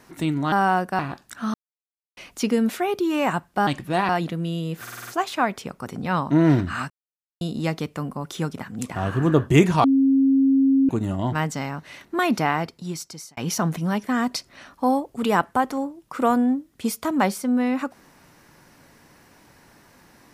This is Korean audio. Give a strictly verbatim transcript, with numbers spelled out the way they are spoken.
Something like 아, 지금 프레디의 아빠 like 이름이 Flash Heart였거든요. 음. 아, 이야기했던 거 기억이 납니다. 아, 그분도 Big Heart. 군요. 맞아요. My dad used to say something like that. 어, 우리 아빠도 그런 비슷한 말씀을 하고